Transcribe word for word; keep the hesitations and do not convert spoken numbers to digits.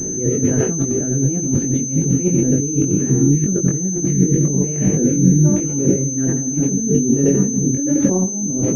e a liberação de prazer um sentimento verdadeiro, soberano de descobertas que num determinado momento da vida transformam o nosso